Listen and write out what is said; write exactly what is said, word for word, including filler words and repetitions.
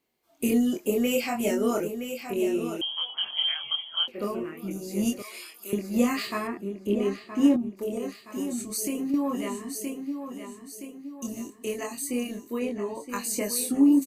Él, él es aviador, él es aviador. Eh, y él viaja en el tiempo con su señora, y él hace el vuelo hacia su